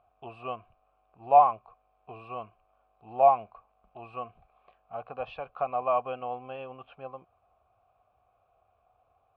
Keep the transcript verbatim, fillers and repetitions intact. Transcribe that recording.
uzun. Long, uzun. Long, uzun. Arkadaşlar kanala abone olmayı unutmayalım.